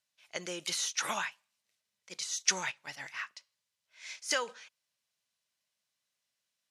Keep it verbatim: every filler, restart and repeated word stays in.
and they destroy. They destroy where they're at. So